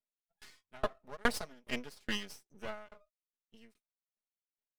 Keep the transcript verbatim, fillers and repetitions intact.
Now, what are some industries that you